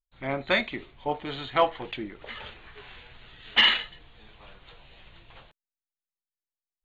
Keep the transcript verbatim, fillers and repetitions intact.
And thank you. Hope this is helpful to you.